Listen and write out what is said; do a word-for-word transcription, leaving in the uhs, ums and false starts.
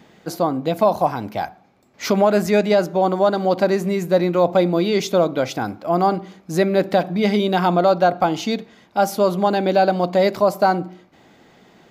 دفاع خواهند کرد. شمار زیادی از بانوان معترض نیز در این راهپیمایی اشتراک داشتند. آنان ضمن تقبیح این حملات در پنجشیر از سازمان ملل متحد خواستند